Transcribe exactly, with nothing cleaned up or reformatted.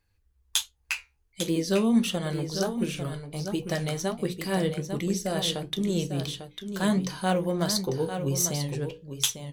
Erizooba omushana niguza kujwa empeta neeza kuhika ahari diguri za ashatu n'ibiri kandi hariho amasiko g'okugwisa enjura.